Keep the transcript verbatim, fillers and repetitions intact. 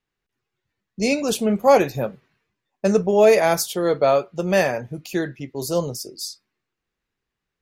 The Englishman prodded him, and the boy asked her about the man who cured people's illnesses.